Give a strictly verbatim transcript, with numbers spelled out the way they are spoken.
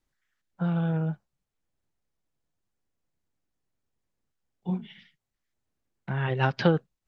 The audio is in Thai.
เออโอ๊ยตายแล้วเธอ